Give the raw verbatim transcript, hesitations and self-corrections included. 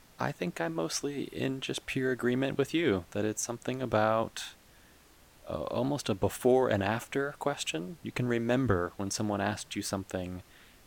I think I'm mostly in just pure agreement with you, that it's something about uh, almost a before and after question. You can remember when someone asked you something